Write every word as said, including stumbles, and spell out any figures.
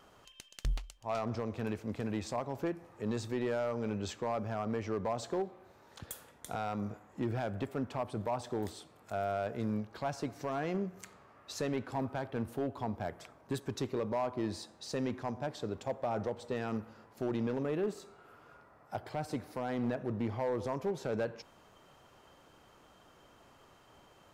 Hi, I'm John Kennedy from Kennedy CycleFit. In this video I'm going to describe how I measure a bicycle. Um, you have different types of bicycles uh, in classic frame, semi-compact and full compact. This particular bike is semi-compact, so the top bar drops down forty millimeters. A classic frame, that would be horizontal, so that